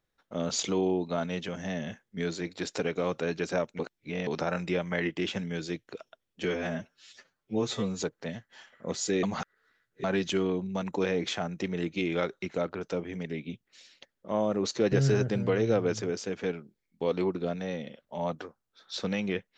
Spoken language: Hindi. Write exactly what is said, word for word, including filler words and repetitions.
स्लो गाने जो हैं, म्यूजिक जिस तरह का होता है, जैसे आपने ये उदाहरण दिया मेडिटेशन म्यूजिक जो है वो सुन सकते हैं। उससे हम हमारे जो मन को है एक शांति मिलेगी, एका, एकाग्रता भी मिलेगी। और उसके बाद जैसे हम्म जैसे दिन हम्म बढ़ेगा हम्म, वैसे हम्म। वैसे फिर बॉलीवुड गाने और सुनेंगे।